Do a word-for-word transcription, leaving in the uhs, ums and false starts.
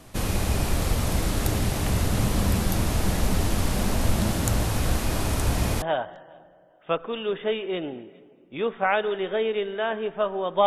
فكل شيء يفعل لغير الله فهو ضال.